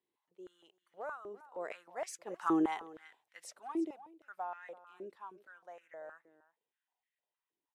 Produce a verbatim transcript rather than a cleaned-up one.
the growth or a risk component that's going to provide income for later